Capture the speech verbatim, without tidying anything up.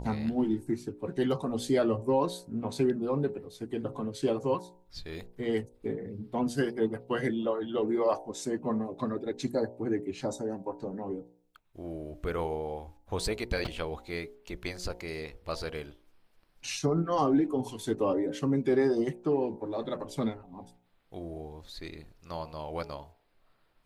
Está sí. muy difícil, porque él los conocía a los dos, no sé bien de dónde, pero sé que los conocía a los dos. Sí. Este, entonces, después él lo, él lo vio a José con, con otra chica después de que ya se habían puesto de novio. Uh, pero, José, ¿qué te ha dicho a vos? ¿Qué, qué piensa que va a ser él? Yo no hablé con José todavía, yo me enteré de esto por la otra persona nada más. Uh, sí, no, no, bueno,